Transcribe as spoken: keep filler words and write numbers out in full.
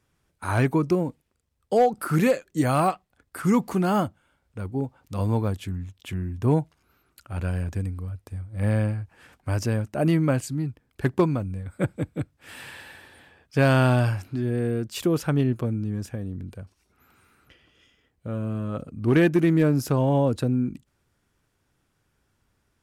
알고도 어 그래 야 그렇구나 라고 넘어가 줄 줄도 알아야 되는 것 같아요. 예, 맞아요. 따님 말씀이 백 번 맞네요. 자, 이제 칠오삼일 번님의 사연입니다. 어, 노래 들으면서 전